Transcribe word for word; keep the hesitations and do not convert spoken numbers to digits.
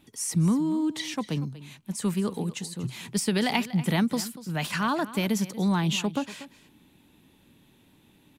Smooth shopping, met zoveel ootjes. Zo. Dus we willen echt drempels weghalen tijdens het online shoppen.